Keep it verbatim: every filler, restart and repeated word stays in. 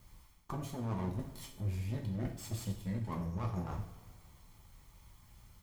Comme son nom l'indique, Julieu se situe dans le Marne.